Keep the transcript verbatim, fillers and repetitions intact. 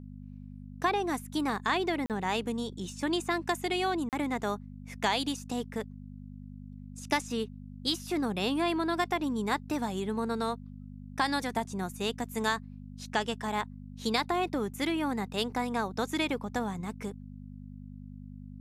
彼が好きなアイドルのライブに一緒に参加するようになるなど深入りしていく。しかし一種の恋愛物語になってはいるものの、彼女たちの生活が日陰から日向へと移るような展開が訪れることはなく、